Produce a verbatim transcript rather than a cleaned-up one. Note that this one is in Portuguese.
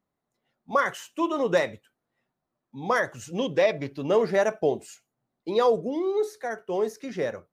Marcos, tudo no débito. Marcos, no débito não gera pontos. Em alguns cartões que geram.